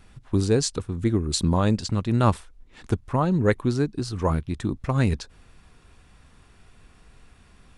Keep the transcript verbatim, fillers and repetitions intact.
Possessed of a vigorous mind is not enough. The prime requisite is rightly to apply it.